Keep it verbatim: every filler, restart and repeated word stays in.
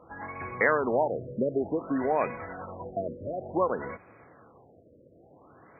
Aaron Wallace, number fifty-one, and Pat Swilling.